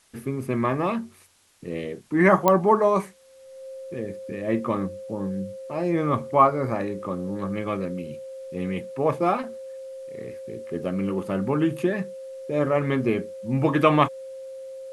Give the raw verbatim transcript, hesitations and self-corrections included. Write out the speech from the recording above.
fin de semana, eh, pues ir a jugar bolos, este, ahí con, con, hay unos cuadros ahí con unos amigos de mi, de mi esposa, este, que también le gusta el boliche, es realmente un poquito más